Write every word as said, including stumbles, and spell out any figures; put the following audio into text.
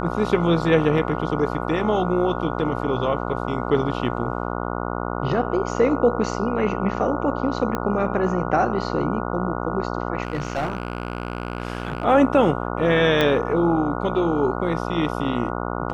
Não sei se você já refletiu sobre esse tema ou algum outro tema filosófico, assim, coisa do tipo. Já pensei um pouco sim, mas me fala um pouquinho sobre como é apresentado isso aí, como, como isso te faz pensar. Ah, então, é, eu, quando eu conheci esse